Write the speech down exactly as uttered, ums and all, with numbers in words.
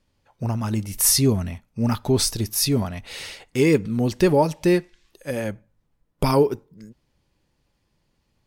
una maledizione, una costrizione, e molte volte eh, Paolo